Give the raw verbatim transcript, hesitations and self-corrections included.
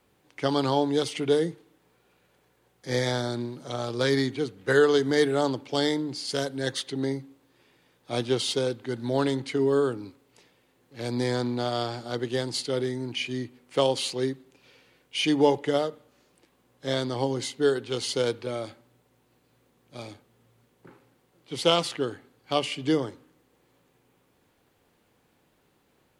coming home yesterday, and a lady just barely made it on the plane, sat next to me. I just said good morning to her, and and then uh, I began studying, and she fell asleep. She woke up, and the Holy Spirit just said, uh, uh, just ask her, how's she doing?